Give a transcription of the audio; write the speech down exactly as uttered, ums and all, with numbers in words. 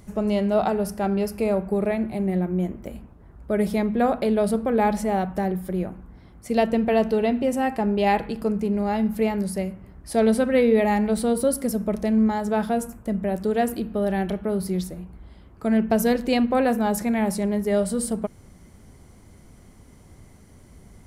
respondiendo a los cambios que ocurren en el ambiente. Por ejemplo, el oso polar se adapta al frío. Si la temperatura empieza a cambiar y continúa enfriándose, solo sobrevivirán los osos que soporten más bajas temperaturas y podrán reproducirse. Con el paso del tiempo, las nuevas generaciones de osos soportan